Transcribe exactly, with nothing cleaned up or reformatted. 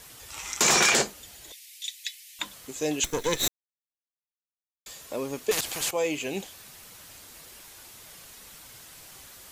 We've then just got this, and with a bit of persuasion